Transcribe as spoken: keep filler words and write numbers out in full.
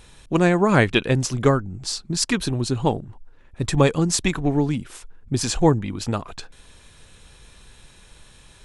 When I arrived at Ensley Gardens, Miss Gibson was at home, and to my unspeakable relief, Missus Hornby was not.